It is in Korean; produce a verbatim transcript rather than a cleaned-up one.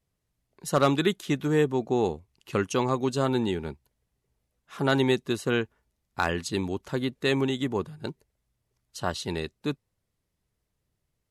사람들이 기도해보고 결정하고자 하는 이유는 하나님의 뜻을 알지 못하기 때문이기보다는 자신의 뜻,